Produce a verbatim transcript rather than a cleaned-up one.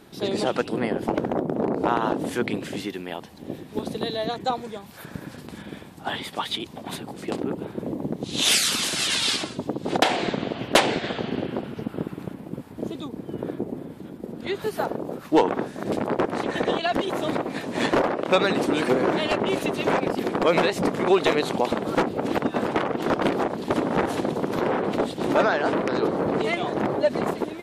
Ça va pas tourner, meuf. Ah, fucking fusil de merde. Bon, celle-là, elle a l'air d'arme, mon gars. Allez, c'est parti, on s'accroupit un peu. C'est tout. Juste ça. Wow. J'ai préféré la blitz, hein. Pas mal d'explosions quand même. Ouais, la blitz, c'était mieux aussi. Ouais, mais là, c'était plus gros le diamètre, je crois. Pas mal, hein. La blitz, c'était mieux.